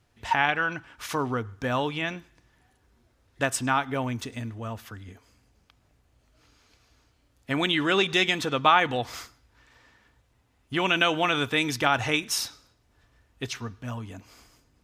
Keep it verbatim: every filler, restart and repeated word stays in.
pattern for rebellion that's not going to end well for you. And when you really dig into the Bible, you want to know one of the things God hates? It's rebellion.